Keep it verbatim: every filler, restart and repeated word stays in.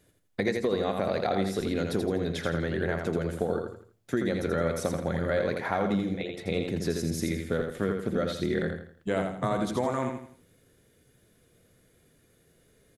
I guess building off that, like obviously, you know, to win the tournament, you're gonna have to win four, three games in a row at some point, right? Like, how do you maintain consistency for for, for the rest of the year? Yeah, uh, just going on.